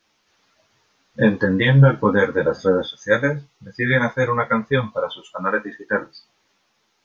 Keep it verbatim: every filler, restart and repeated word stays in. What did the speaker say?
Entendiendo el poder de las redes sociales, deciden hacer una canción para sus canales digitales.